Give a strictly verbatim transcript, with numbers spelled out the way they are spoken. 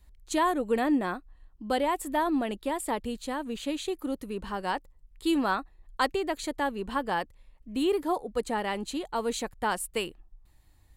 च्या रुग्णांना बऱ्याचदा मणक्यासाठीच्या विशेषीकृत विभागात किंवा अतिदक्षता विभागात दीर्घ उपचारांची आवश्यकता असते.